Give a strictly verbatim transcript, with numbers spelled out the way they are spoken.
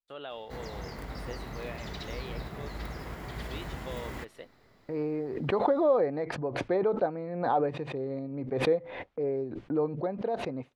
consola o, o no sé si juegas en Play, Xbox, Switch o P C. Eh, yo juego en Xbox, pero también a veces en mi P C. Eh, lo encuentras en